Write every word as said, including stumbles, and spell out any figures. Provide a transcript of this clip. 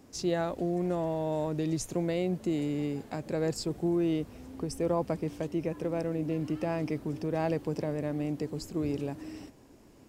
Sia uno degli strumenti attraverso cui questa Europa che fatica a trovare un'identità anche culturale potrà veramente costruirla.